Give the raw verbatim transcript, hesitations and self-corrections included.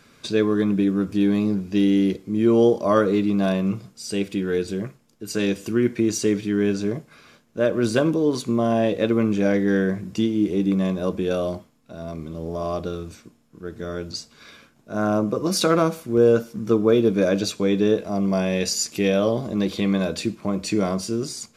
Today we're going to be reviewing the Mule R eighty-nine safety razor. It's a three-piece safety razor that resembles my Edwin Jagger D E eighty-nine L B L um, in a lot of regards. Um, but let's start off with the weight of it. I just weighed it on my scale and it came in at two point two ounces.